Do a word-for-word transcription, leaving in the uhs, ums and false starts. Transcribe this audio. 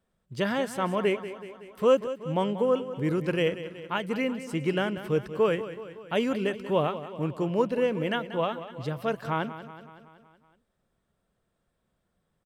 ᱡᱟᱦᱟᱸᱭ ᱥᱟᱢᱚᱨᱤᱠ ᱯᱷᱟᱹᱫᱽ ᱢᱚᱝᱜᱳᱞ ᱵᱤᱨᱩᱫᱽ ᱨᱮ ᱟᱡᱨᱤᱱ ᱥᱤᱜᱤᱞᱟᱱ ᱯᱷᱟᱹᱫᱽ ᱠᱚᱭ ᱟᱹᱭᱩᱨ ᱞᱮᱫ ᱠᱚᱣᱟ, ᱩᱱᱠᱩ ᱢᱩᱫᱽᱨᱮ ᱢᱮᱱᱟᱜ ᱠᱚᱣᱟ ᱡᱟᱯᱷᱚᱨ ᱠᱷᱟᱱ,